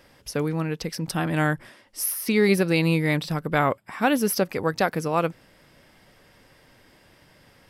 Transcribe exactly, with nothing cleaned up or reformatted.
So we wanted to take some time in our series of the Enneagram to talk about how does this stuff get worked out? Because a lot of